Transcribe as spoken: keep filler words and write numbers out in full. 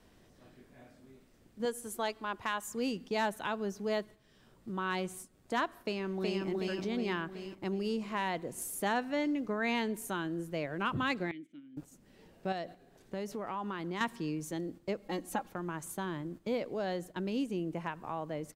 Like your past week? This is like my past week. Yes, I was with my step family, family in Virginia, family. and we had seven grandsons there. Not my grandsons, but those were all my nephews, and it, except for my son. It was amazing to have all those